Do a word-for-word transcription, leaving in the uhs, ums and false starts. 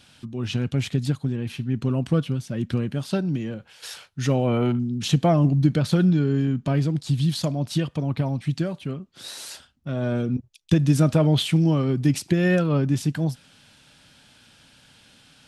Bon, j'irai pas jusqu'à dire qu'on dirait filmé Pôle emploi, tu vois, ça épeuré personne, mais euh, genre, euh, je sais pas, un groupe de personnes, euh, par exemple, qui vivent sans mentir pendant quarante-huit heures, tu vois. Euh, Peut-être des interventions euh, d'experts, euh, des séquences